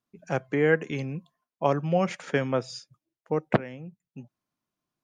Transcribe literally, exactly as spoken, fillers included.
He appeared in Almost Famous, portraying